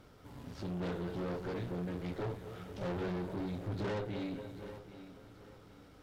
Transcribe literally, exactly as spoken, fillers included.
સુંદર રજૂઆત કરી બંને ગીતો. હવે કોઈ ગુજરાતી